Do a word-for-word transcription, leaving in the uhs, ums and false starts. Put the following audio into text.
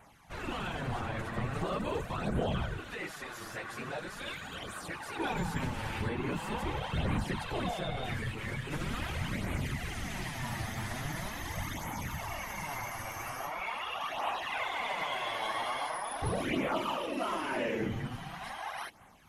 Live from Club oh five one, this is Sexy Medicine. Sexy Medicine. Radio City ninety-six point seven. We are live.